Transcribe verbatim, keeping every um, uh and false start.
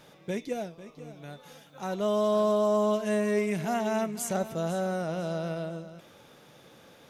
بگم الا ای هم سفر